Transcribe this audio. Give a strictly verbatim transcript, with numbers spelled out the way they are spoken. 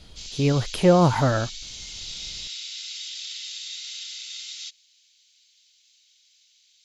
He'll kill her.